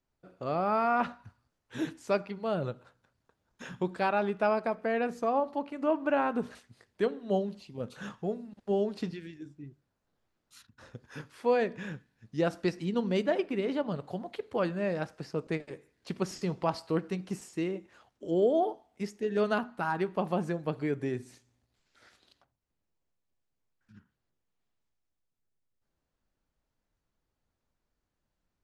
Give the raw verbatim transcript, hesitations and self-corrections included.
Ah! Só que, mano, o cara ali tava com a perna só um pouquinho dobrada. Tem um monte, mano. Um monte de vídeo assim. Foi. E, as pe... e no meio da igreja, mano, como que pode, né? As pessoas têm. Tipo assim, o pastor tem que ser o estelionatário pra fazer um bagulho desse.